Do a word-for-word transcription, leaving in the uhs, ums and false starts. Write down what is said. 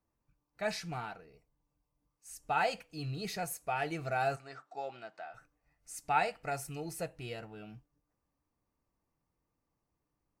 Кошмары. Спайк и Миша спали в разных комнатах. Спайк проснулся первым.